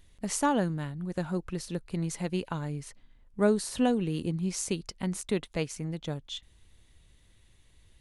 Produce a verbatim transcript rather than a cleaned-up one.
A sallow man with a hopeless look in his heavy eyes rose slowly in his seat and stood facing the judge.